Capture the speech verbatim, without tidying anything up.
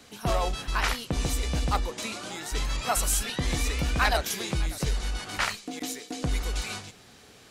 Bro, I eat music, I got deep music, plus I sleep music, and I dream music.